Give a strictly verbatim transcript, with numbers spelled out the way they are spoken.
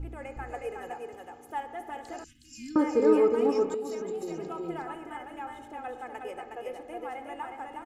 കണ്ടെത്തിയിരുന്നത്. സ്ഥലത്ത് സ്പർശ ഹെലികോപ്റ്ററാണ് ഇന്നലെ അവശിഷ്ടങ്ങൾ കണ്ടെത്തിയത്. പ്രദേശത്തെ മരങ്ങളെല്ലാം